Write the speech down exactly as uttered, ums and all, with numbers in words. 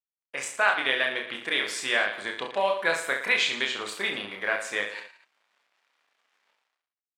È stabile l'emme pi tre, ossia il cosiddetto podcast, cresce invece lo streaming grazie